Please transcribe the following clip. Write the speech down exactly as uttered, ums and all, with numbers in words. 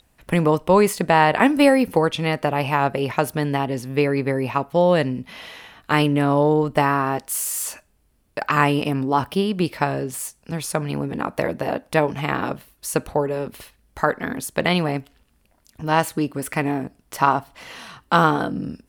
putting both boys to bed. I'm very fortunate that I have a husband that is very, very helpful. And I know that I am lucky because there's so many women out there that don't have supportive partners. But anyway, last week was kind of tough. Um,